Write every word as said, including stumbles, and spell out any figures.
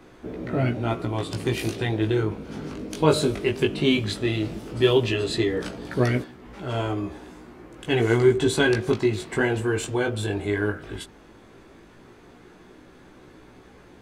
Right. Not the most efficient thing to do. Plus, it, it fatigues the bilges here. Right. Um, anyway, we've decided to put these transverse webs in here. Just